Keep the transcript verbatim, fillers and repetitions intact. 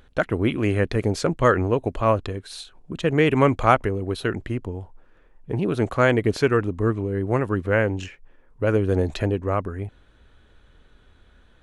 Doctor Wheatley had taken some part in local politics, which had made him unpopular with certain people, and he was inclined to consider the burglary one of revenge rather than intended robbery.